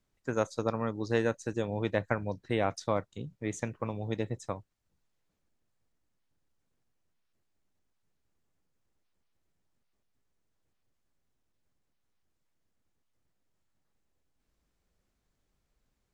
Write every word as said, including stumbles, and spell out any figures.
দেখতে যাচ্ছ, তার মানে বোঝাই যাচ্ছে যে মুভি দেখার মধ্যেই আছো আর কি। রিসেন্ট কোনো মুভি দেখেছো?